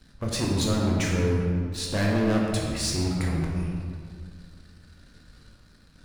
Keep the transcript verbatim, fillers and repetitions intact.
But it was only true, standing up to receive company.